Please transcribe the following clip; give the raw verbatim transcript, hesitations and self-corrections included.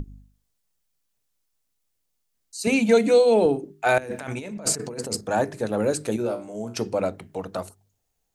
Sí, yo, yo ah, también pasé por estas prácticas. La verdad es que ayuda mucho para tu portafolio